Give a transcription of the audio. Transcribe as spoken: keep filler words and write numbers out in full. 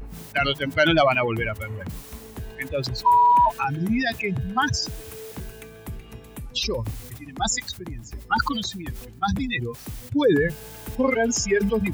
tarde o temprano la van a volver a perder. Entonces, a medida que es más mayor, que tiene más experiencia, más conocimiento, más dinero, puede correr ciertos